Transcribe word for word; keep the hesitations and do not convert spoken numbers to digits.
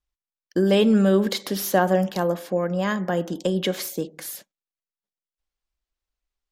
Lynn moved to Southern California by the age of six.